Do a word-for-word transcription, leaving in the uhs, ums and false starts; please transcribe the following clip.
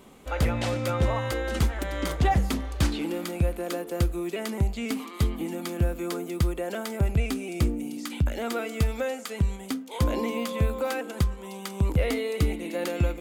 You know me got a lot of good energy. You know me love you when you go down on your knees. Whenever you messing me, I need you call on me. Yeah, yeah, yeah.